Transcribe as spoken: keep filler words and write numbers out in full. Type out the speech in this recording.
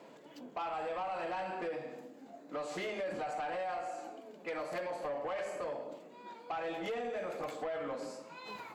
para llevar adelante los fines, las tareas que nos hemos propuesto para el bien de nuestros pueblos.